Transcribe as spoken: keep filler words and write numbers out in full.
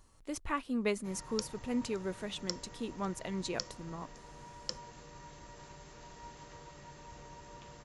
This packing business calls for plenty of refreshment to keep one's energy up to the mark.